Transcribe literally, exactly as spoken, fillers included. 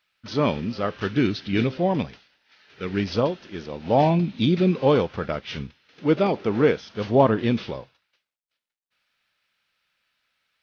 Zones are produced uniformly. The result is a long, even oil production without the risk of water inflow.